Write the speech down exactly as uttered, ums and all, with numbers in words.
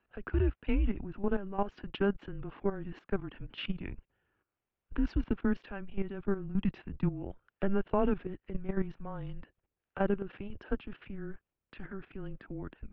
I could have paid it with what I lost to Judson before I discovered him cheating. This was the first time he had ever alluded to the duel, and the thought of it in Mary's mind added a faint touch of fear to her feeling toward him.